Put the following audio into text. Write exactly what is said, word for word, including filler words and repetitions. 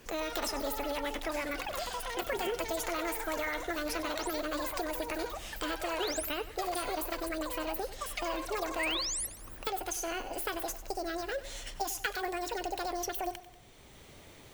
kevesebb résztvevője volt a programnak. De pont ez mutatja is talán azt, hogy a magányos embereket mennyire nehéz kimozdítani. Tehát nem adjuk fel, jövőre újra szeretnénk majd megszervezni. Nagyobb természetes szervezést igényel nyilván, és át kell gondolni, hogy hogyan tudjuk elérni és megszólítani